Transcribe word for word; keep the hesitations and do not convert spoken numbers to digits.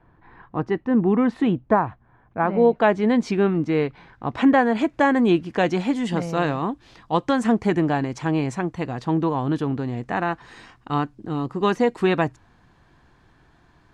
어쨌든 모를 수 있다. 라고까지는 네. 지금 이제 판단을 했다는 얘기까지 해주셨어요. 네. 어떤 상태든 간에 장애의 상태가 정도가 어느 정도냐에 따라 어, 어, 그것에 구애받지